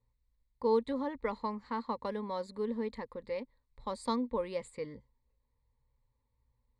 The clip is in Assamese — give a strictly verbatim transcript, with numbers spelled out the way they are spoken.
কৌতূহল প্ৰশংসা সকলো মচগুল হৈ থাকোঁতে ফচং পৰি আছিল